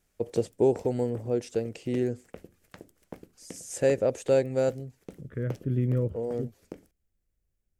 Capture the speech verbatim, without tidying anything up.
ob das Bochum und Holstein Kiel safe absteigen werden. Okay, die liegen ja auch. Und